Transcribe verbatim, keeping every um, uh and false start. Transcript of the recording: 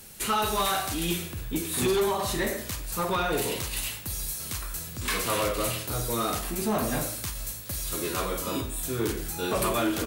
사과, 잎, 입술 확실해? 사과야 이거. 이거 사과일까? 사과 풍선 아니야? 저기 사과일까? 입술. 너 사과를